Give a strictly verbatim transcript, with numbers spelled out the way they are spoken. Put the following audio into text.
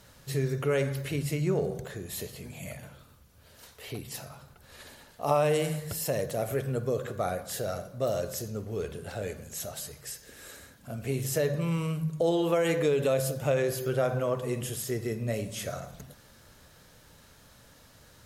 to the great Peter York, who's sitting here. Peter. I said I've written a book about uh, birds in the wood at home in Sussex. And Peter said, mm, all very good, I suppose, but I'm not interested in nature.